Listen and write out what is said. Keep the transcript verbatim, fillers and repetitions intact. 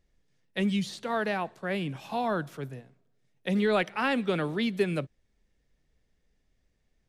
And you start out praying hard for them. And you're like, I'm going to read them the